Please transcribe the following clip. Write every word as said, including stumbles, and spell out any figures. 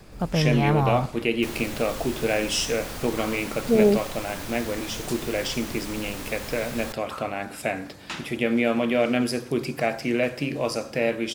semmi oda, hogy egyébként a kulturális programjainkat mm. ne tartanánk meg, vagyis a kulturális intézményeinket ne tartanánk fent. Úgyhogy ami a magyar nemzetpolitikát illeti, az a terv és